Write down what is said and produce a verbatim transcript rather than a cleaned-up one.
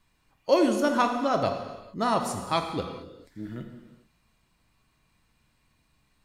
O yüzden haklı adam. Ne yapsın? Haklı. Hı hı.